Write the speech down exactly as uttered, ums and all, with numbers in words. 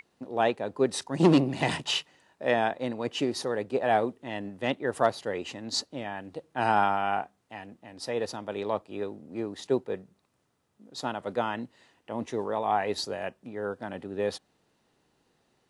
like a good screaming match uh, in which you sort of get out and vent your frustrations and uh, and and say to somebody, look, you you stupid son of a gun, don't you realize that you're going to do this?